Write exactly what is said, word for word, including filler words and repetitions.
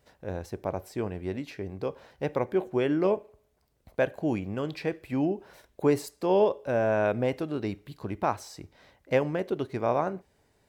eh, separazione e via dicendo, è proprio quello per cui non c'è più questo eh, metodo dei piccoli passi. È un metodo che va avanti